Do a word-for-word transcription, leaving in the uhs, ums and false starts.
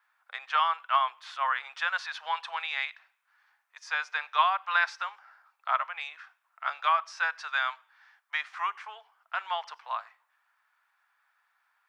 In John, um, sorry, in Genesis one twenty-eight, it says, "Then God blessed them, Adam and Eve, and God said to them, 'Be fruitful and multiply.'"